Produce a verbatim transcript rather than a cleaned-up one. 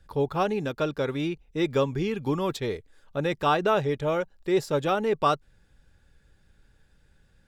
ખોખાની નકલ કરવી એ ગંભીર ગુનો છે અને કાયદા હેઠળ તે સજાને પાત્ર